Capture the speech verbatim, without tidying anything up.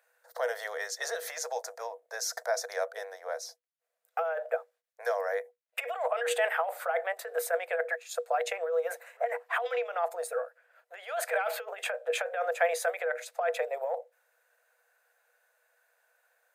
point of view is, is it feasible to build this capacity up in the U S? Uh, no. No, right? People don't understand how fragmented the semiconductor supply chain really is and how many monopolies there are. The U S could absolutely ch- shut down the Chinese semiconductor supply chain. They won't.